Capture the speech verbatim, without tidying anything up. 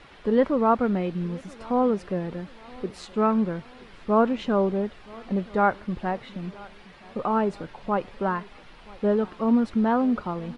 The little robber maiden was as tall as Gerda, but stronger, broader shouldered, and of dark complexion. Her eyes were quite black. They looked almost melancholy,